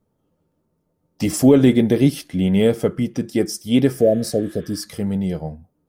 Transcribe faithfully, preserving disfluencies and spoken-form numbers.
Die vorliegende Richtlinie verbietet jetzt jede Form solcher Diskriminierung.